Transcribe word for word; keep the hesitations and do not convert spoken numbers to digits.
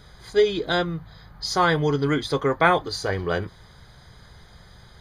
The um, Cyan wood and the rootstock are about the same length.